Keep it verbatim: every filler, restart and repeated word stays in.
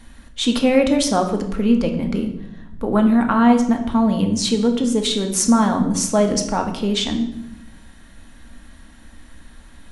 She carried herself with a pretty dignity, but when her eyes met Pauline's, she looked as if she would smile on the slightest provocation.